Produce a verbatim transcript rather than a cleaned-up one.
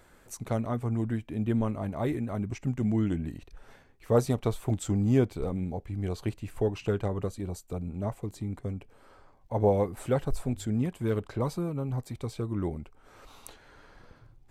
kann, einfach nur durch, indem man ein Ei in eine bestimmte Mulde legt. Ich weiß nicht, ob das funktioniert, ähm, ob ich mir das richtig vorgestellt habe, dass ihr das dann nachvollziehen könnt. Aber vielleicht hat es funktioniert, wäre klasse, dann hat sich das ja gelohnt.